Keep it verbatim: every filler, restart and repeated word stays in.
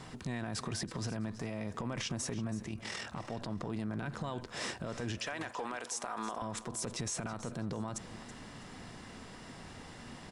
Najskôr si pozrieme tie komerčné segmenty a potom pôjdeme na cloud. Takže China Commerce, tam v podstate sa ráta ten domáci